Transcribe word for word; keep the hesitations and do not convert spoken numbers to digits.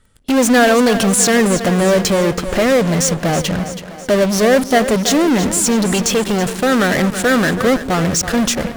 He was not only concerned with the military preparedness of Belgium, but observed that the Germans seemed to be taking a firmer and firmer grip on his country.